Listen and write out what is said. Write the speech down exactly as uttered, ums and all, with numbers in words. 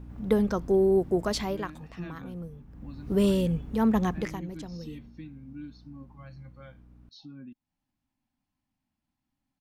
เดินกับกูกูก็ใช้หลักของธรรมะไงมึงเวรย่อมระงับด้วยการไม่จองเวร